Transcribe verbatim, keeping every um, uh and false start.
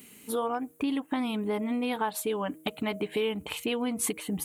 Ẓẓuren-d tilufa n yimdanen d yiɣersiwen, akken ad d-ifriren tektiwin seg temsal.